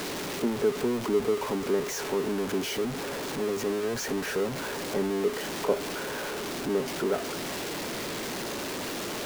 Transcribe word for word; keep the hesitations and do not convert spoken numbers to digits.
Interpol Global Complex for Innovation, Alexandra Central, and Lake Got Metrap.